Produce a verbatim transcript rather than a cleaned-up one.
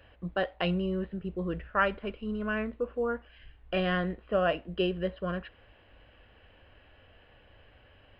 but I knew some people who had tried titanium irons before, and so I gave this one a try.